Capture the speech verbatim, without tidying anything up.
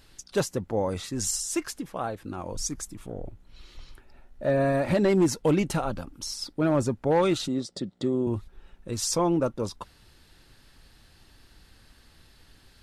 just a boy. She's sixty-five now, or sixty-four. Uh, her name is Olita Adams. When I was a boy, she used to do a song that was